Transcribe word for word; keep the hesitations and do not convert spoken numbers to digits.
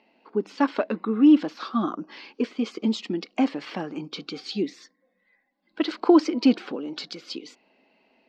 would suffer a grievous harm if this instrument ever fell into disuse. But of course it did fall into disuse.